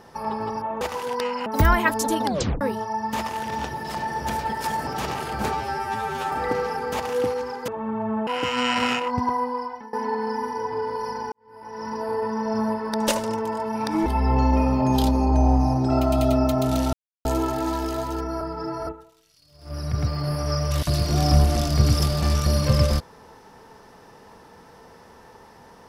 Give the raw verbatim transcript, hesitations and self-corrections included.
Now I have to take the ferry.